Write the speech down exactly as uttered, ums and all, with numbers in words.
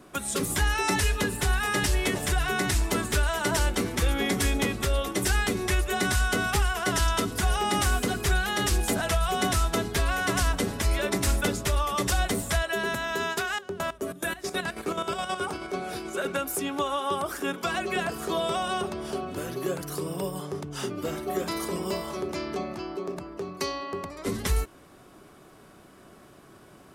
سیما آخر برگرد خواه برگرد خواه برگرد خواه